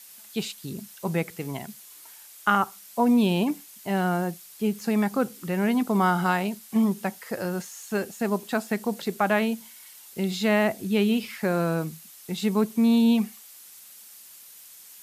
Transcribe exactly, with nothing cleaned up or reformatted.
těžký, objektivně. A oni, ti, co jim jako denodenně pomáhají, tak se občas jako připadají, že jejich životní